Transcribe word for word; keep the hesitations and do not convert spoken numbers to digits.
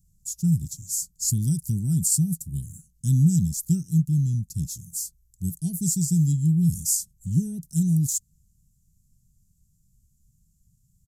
Strategies. Select the right software and manage their implementations. With offices in the U S, Europe, and Australia.